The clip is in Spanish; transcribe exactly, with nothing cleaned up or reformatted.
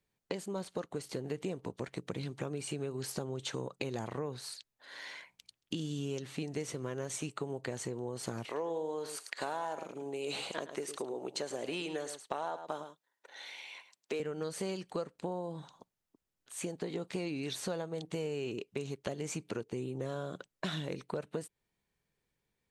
Es más por cuestión de tiempo, porque por ejemplo a mí sí me gusta mucho el arroz y el fin de semana sí como que hacemos arroz, carne, antes como muchas harinas, papa, pero no sé, el cuerpo, siento yo que vivir solamente de vegetales y proteína, el cuerpo es